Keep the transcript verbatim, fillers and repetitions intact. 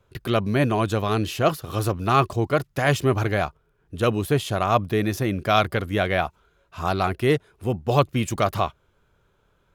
Club میں نوجوان شخص غضبناک ہو کر طیش میں بھر گیا جب اسے شراب دینے سے انکار کر دیا گیا حالانکہ وہ بہت پی چکا تھا۔